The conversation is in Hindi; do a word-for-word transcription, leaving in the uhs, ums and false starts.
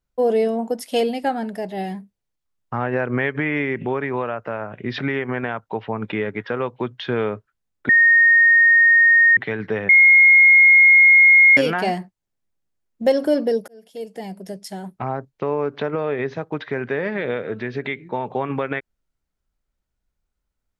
हो रही हूँ, कुछ खेलने का मन कर रहा है। हाँ यार, मैं भी बोर ही हो रहा था। इसलिए मैंने आपको फोन किया कि चलो कुछ खेलते हैं। खेलना ठीक है। है। बिल्कुल बिल्कुल, खेलते हैं कुछ अच्छा। हाँ तो चलो ऐसा कुछ खेलते हैं, जैसे कि कौ, कौन बने